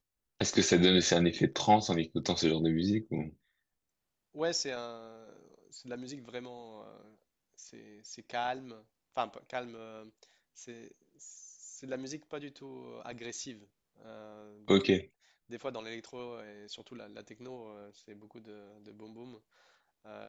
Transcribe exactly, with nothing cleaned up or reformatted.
Est-ce que ça donne aussi un effet de transe en écoutant ce genre de musique ou... Ouais, c'est un, c'est de la musique vraiment, euh, c'est c'est calme, enfin pas calme, euh, c'est c'est de la musique pas du tout euh, agressive. Euh, Ok, des fois dans l'électro et surtout la, la techno, euh, c'est beaucoup de, de boom boom.